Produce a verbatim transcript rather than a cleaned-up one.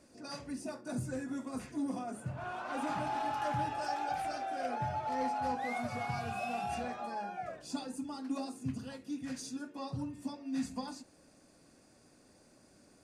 Ich glaube, ich hab dasselbe, was du hast. Also bitte gib mir bitte einen Zettel. Ey, ich glaube, dass ich ja alles noch check, man. Scheiße, Mann, du hast einen dreckigen Schlipper und vom Nicht-Wasch.